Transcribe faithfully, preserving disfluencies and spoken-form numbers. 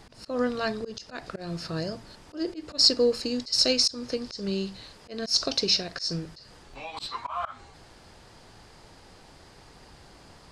Foreign language background file. Would it be possible for you to say something to me in a Scottish accent?